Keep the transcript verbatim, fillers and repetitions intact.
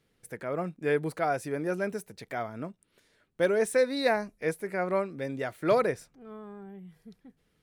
este cabrón. Y buscaba, si vendías lentes, te checaba, ¿no? Pero ese día, este cabrón vendía flores. Ay.